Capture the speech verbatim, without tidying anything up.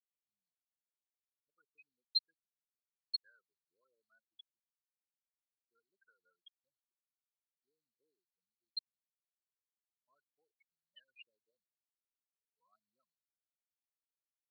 Everything looks different. Instead of royal majesty, the liquor that is plenty, green bulls in every season. Hard fortune ne'er shall go me, for I'm young.